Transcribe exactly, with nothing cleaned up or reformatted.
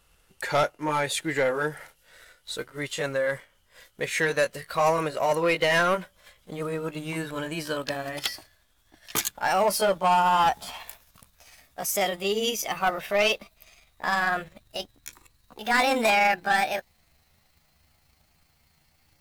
cut my screwdriver so I can reach in there. Make sure that the column is all the way down, and you'll be able to use one of these little guys. I also bought a set of these at Harbor Freight. Um, it, it got in there, but it